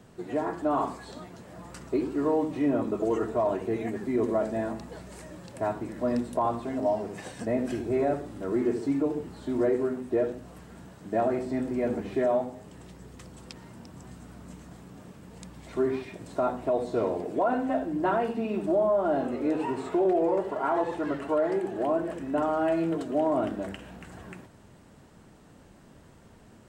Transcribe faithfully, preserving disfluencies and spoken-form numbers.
Jack Knox, eight-year-old Jim, the Border Collie, taking the field right now. Kathy Flynn sponsoring, along with Nancy Hebb, Narita Siegel, Sue Rayburn, Deb, Nellie, Cynthia, and Michelle. Trish and Scott Kelso. one ninety-one is the score for Alistair McRae. one ninety-one.